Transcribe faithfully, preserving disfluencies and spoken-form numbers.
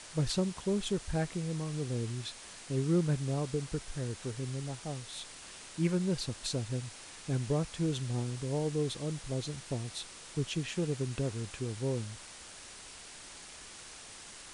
By some closer packing among the ladies, a room had now been prepared for him in the house. Even this upset him, and brought to his mind all those unpleasant thoughts which he should have endeavoured to avoid.